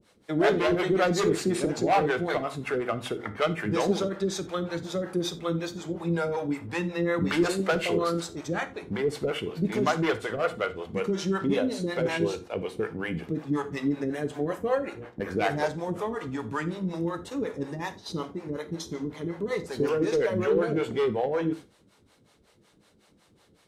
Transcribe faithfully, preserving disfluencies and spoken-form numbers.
It would be a good idea to see some concentrate on certain countries. This is our discipline. This is our discipline. This is what we know. We've been there. We've be a specialist. Exactly. Be a specialist. Because you might be a cigar specialist, but because your opinion be a specialist has, of a certain region. But your opinion then has more authority. Exactly. It has more authority. You're bringing more to it, and that's something that a consumer can embrace. They so go, right this there, George just gave all you.